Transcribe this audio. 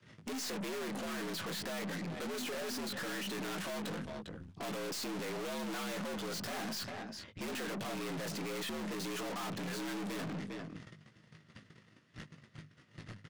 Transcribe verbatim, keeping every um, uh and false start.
These severe requirements were staggering, but Mister Edison's courage did not falter. Although it seemed a well-nigh hopeless task, he entered upon the investigation with his usual optimism and vim.